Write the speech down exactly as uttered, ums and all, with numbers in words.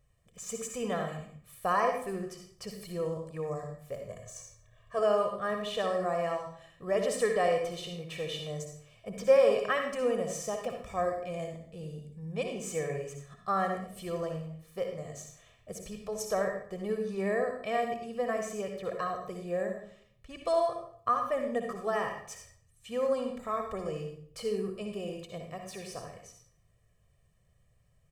sixty-nine, five foods to fuel your fitness. Hello, I'm Shelly Rael, registered dietitian nutritionist, and today I'm doing a second part in a mini-series on fueling fitness. As people start the new year, and even I see it throughout the year, people often neglect fueling properly to engage in exercise.